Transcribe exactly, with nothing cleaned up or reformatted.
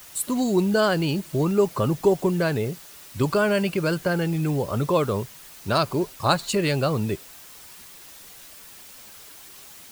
వస్తువు ఉందా అని ఫోన్లో కనుక్కోకుండానే దుకాణానికి వెళ్తానని నువ్వు అనుకోవడం నాకు ఆశ్చర్యంగా ఉంది.